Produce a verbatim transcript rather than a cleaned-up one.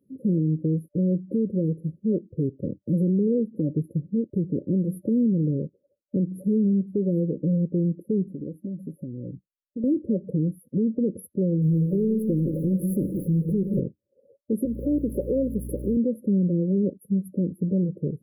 Challenges are a good way to help people, as the Lord's job is to help people understand the law and change the way that they are being treated as necessary. In our podcast, we've been exploring how laws work and affect some people. It's important for all of us to understand our rights and responsibilities